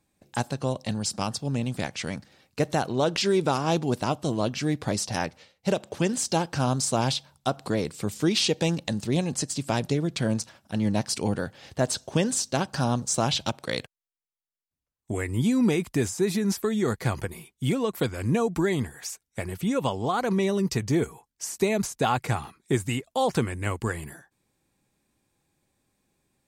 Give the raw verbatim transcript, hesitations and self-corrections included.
ethical, and responsible manufacturing. Get that luxury vibe without the luxury price tag. Hit up quince.com slash upgrade for free shipping and three sixty-five day returns on your next order. That's quince.com slash upgrade. When you make decisions for your company, you look for the no-brainers. And if you have a lot of mailing to do, Stamps dot com is the ultimate no-brainer.